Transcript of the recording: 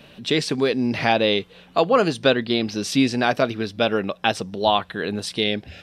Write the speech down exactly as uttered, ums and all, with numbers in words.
Jason Witten had a uh, one of his better games of the season. I thought he was better in, as a blocker in this game.